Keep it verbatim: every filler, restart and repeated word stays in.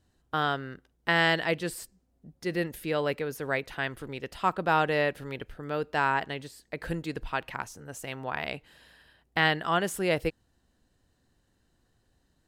Um, and I just didn't feel like it was the right time for me to talk about it, for me to promote that. And I just, I couldn't do the podcast in the same way. And honestly, I think